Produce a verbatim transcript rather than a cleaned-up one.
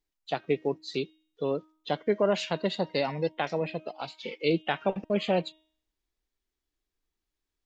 চাকরি করছি, তো চাকরি করার সাথে সাথে আমাদের টাকা পয়সা তো আসছে, এই টাকা পয়সা